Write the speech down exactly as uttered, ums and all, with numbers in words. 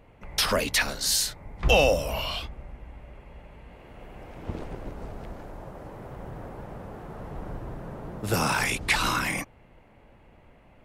Traitors, all. Thy kind.